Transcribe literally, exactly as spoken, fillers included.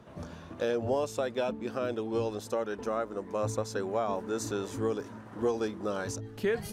And once I got behind the wheel and started driving the bus, I say, wow, this is really, really nice. Kids